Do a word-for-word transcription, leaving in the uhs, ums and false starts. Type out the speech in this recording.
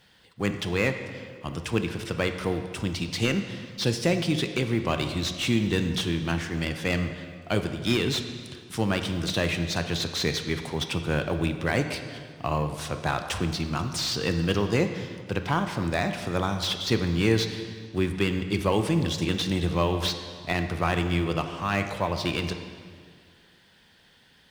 Went to air on the twenty-fifth of April twenty ten, so thank you to everybody who's tuned in to Mushroom F M over the years for making the station such a success. We of course took a, a wee break of about twenty months in the middle there, but apart from that, for the last seven years we've been evolving as the internet evolves and providing you with a high quality entertainment.